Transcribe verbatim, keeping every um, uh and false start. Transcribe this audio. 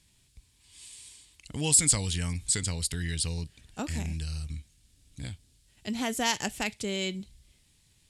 Well, since I was young, since I was three years old. Okay. And, um, yeah. And has that affected